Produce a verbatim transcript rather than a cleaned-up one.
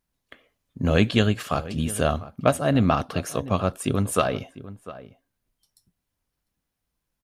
Neugierig fragt Lisa, was eine Matrix-Operation sei.